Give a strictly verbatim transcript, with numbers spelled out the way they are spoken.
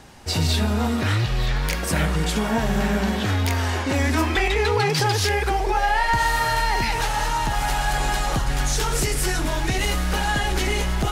气球在回转，你都迷为城市公会，重新自我。